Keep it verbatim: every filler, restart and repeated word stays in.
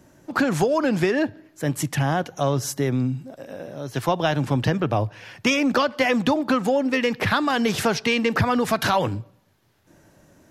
Onkel wohnen will, ist ein Zitat aus, dem, äh, aus der Vorbereitung vom Tempelbau. Den Gott, der im Dunkel wohnen will, den kann man nicht verstehen, dem kann man nur vertrauen.